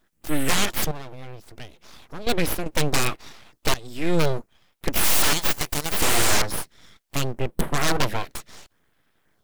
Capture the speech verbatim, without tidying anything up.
That's what I want it to be. I want it to be something that, that you could stick in the photos and be proud of it.